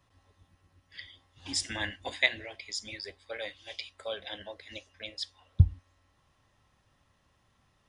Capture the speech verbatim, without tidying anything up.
Eastman often wrote his music following what he called an organic principle.